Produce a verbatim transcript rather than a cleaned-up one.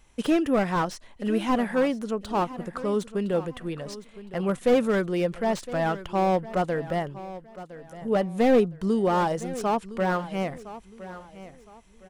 He came to our house, and we had a hurried little talk with a closed window between us, and were favorably impressed by our tall brother Ben, who had very blue eyes and soft brown hair.